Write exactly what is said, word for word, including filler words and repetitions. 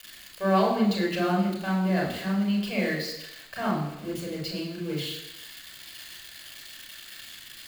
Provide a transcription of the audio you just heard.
For all winter John had found out how many cares come with an attained wish.